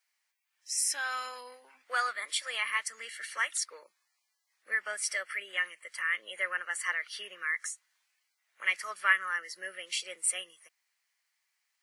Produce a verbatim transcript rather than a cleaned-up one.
So... Well, eventually I had to leave for flight school. We were both still pretty young at the time. Neither one of us had our cutie marks. When I told Vinyl I was moving, she didn't say anything.